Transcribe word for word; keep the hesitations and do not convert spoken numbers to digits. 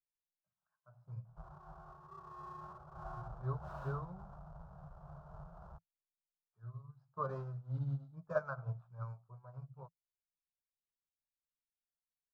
Assim, eu, eu, eu estourei ali internamente, né? Foi uma implosão.